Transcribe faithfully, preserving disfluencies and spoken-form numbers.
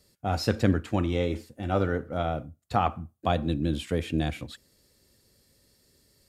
uh, September twenty-eighth and other uh, top Biden administration national security.